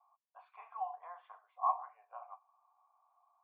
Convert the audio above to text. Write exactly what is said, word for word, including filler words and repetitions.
A scheduled air service operated out of